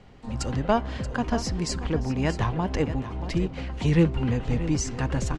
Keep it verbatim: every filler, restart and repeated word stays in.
მიწოდება გათასვისუფლებულია დამატებითი ღირებულებების გადასახადები